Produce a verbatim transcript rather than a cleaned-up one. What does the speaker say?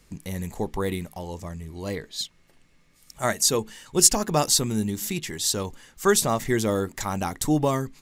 and incorporating all of our new layers. All right, so let's talk about some of the new features. So first off, here's our Condoc toolbar.